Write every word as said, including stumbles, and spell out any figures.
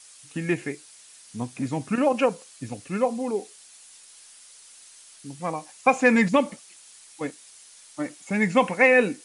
qui les fait. Donc, ils n'ont plus leur job, ils n'ont plus leur boulot. Donc, voilà. Ça, c'est un exemple. Oui, oui. C'est un exemple réel.